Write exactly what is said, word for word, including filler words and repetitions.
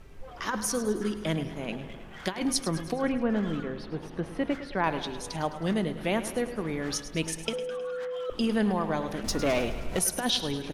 Absolutely anything. Guidance from forty women leaders with specific strategies to help women advance their careers makes it even more relevant today, especially with the